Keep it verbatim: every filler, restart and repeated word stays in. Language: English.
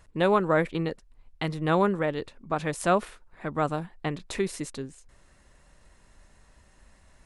No one wrote in it, and no one read it but herself, her brother, and two sisters.